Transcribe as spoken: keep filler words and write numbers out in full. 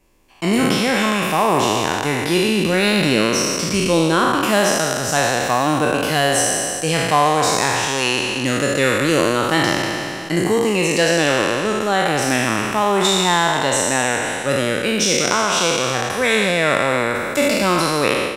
And you don't hear how many followers they have. They're giving brand deals to people not because of the size of their following, but because they have followers who actually know that they're real and authentic. And the cool thing is, it doesn't matter what you look like, it doesn't matter how many followers you have, it doesn't matter whether you're in shape or out of shape, or have gray hair, or you're fifty pounds overweight.